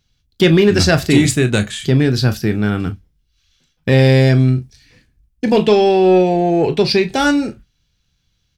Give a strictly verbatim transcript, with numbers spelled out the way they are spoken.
Και μείνετε ναι, σε αυτή. Και είστε εντάξει. Και μείνετε σε αυτή, ναι, ναι. Ε, λοιπόν, το, το Σεϊτάν